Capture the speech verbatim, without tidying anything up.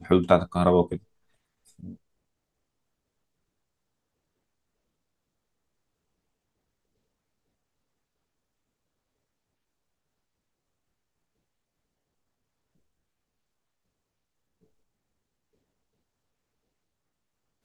الحلول بتاعت الكهرباء وكده.